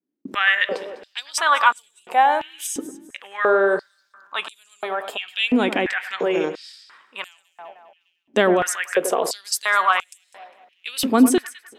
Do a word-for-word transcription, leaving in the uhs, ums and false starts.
But I will say, like, on the weekends, or, like, even when we were camping, like, I definitely, you know, there was, like, good cell service there. Like, it was once a